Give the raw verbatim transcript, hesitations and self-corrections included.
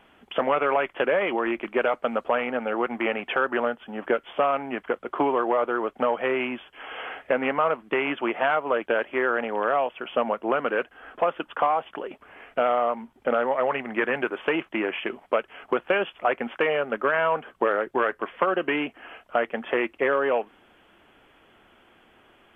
some weather like today where you could get up in the plane and there wouldn't be any turbulence, and you've got sun, you've got the cooler weather with no haze. And the amount of days we have like that here or anywhere else are somewhat limited, plus it's costly. Um, and I, I won't even get into the safety issue. But with this, I can stay on the ground where I, where I prefer to be. I can take aerial